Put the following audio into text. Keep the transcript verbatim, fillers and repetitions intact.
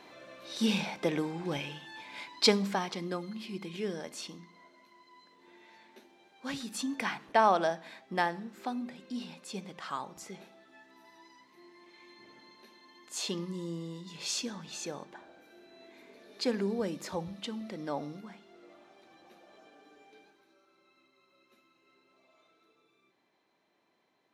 夜的芦苇蒸发着浓郁的热情。我已经感到了南方的夜间的陶醉，请你也嗅一嗅吧，这芦苇丛中的浓味。